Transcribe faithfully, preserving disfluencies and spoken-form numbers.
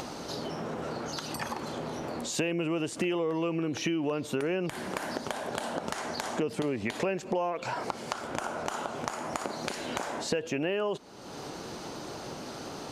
Same as with a steel or aluminum shoe. Once they're in, go through with your clinch block, set your nails.